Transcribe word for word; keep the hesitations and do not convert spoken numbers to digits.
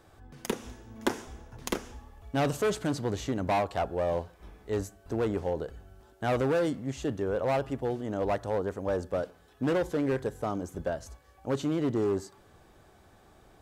Now the first principle to shooting a bottle cap well is the way you hold it. Now the way you should do it, a lot of people, you know, like to hold it different ways, but middle finger to thumb is the best. And what you need to do is